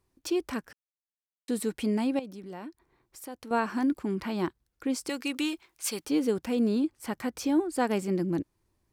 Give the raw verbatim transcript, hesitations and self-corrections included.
थि थाखो सुजुफिन्नाय बायदिब्ला, सातवाहन खुंथाइया खृष्टगिबि सेथि जौथाइनि साखाथियाव जागायजेन्दोंमोन।